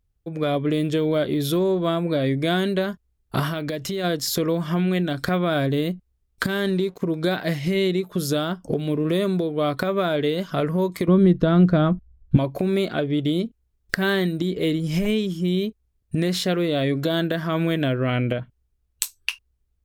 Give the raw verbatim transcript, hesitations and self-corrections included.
bwa burengye bwa izooba bwa Uganda ahagati ya Kisoro hamwe na Kabale kandi kuruga aheeri kuza omu rurembo rwa Kabale hariho kilomita nka makumi abiri kandi eri haihi n'esharo ya Uganda hamwe na Rwanda.